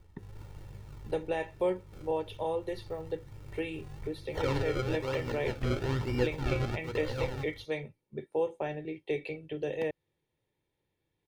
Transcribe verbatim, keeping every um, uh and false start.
The blackbird watched all this from the tree, twisting its head left and right, blinking and testing its wing, before finally taking to the air.